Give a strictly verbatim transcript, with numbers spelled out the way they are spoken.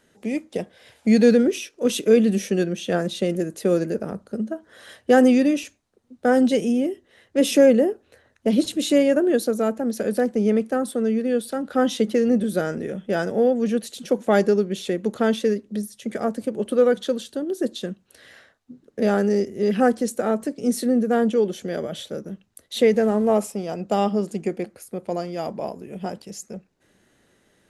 Büyük ya. Yürürmüş. O şey- öyle düşünürmüş yani şeyleri, teorileri hakkında. Yani yürüyüş bence iyi ve şöyle, ya hiçbir şeye yaramıyorsa zaten, mesela özellikle yemekten sonra yürüyorsan kan şekerini düzenliyor. Yani o vücut için çok faydalı bir şey. Bu kan şekeri, biz çünkü artık hep oturarak çalıştığımız için yani e, herkeste artık insülin direnci oluşmaya başladı. Şeyden anlarsın yani, daha hızlı göbek kısmı falan yağ bağlıyor herkeste.